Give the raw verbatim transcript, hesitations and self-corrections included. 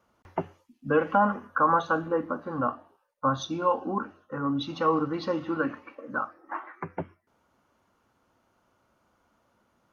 Bertan, kama zaldia aipatzen da, pasio-ur edo bizitza-ur gisa itzul daiteke da.